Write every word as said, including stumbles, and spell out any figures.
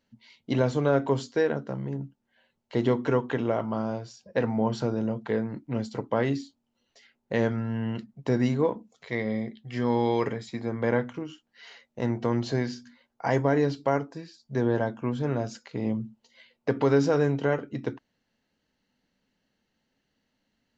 Y la zona costera también, que yo creo que es la más hermosa de lo que es nuestro país. Em, te digo que yo resido en Veracruz, entonces hay varias partes de Veracruz en las que te puedes adentrar y te